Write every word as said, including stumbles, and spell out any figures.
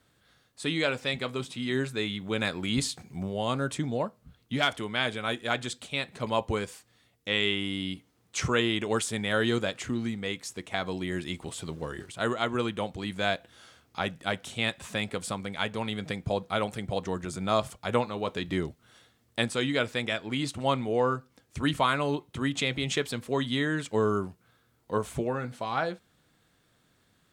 So you got to think of those two years, they win at least one or two more. You have to imagine. I, I just can't come up with a trade or scenario that truly makes the Cavaliers equals to the Warriors. I, I really don't believe that. I, I can't think of something. I don't even think Paul. I don't think Paul George is enough. I don't know what they do, and so you got to think at least one more, three final, three championships in four years, or or four and five.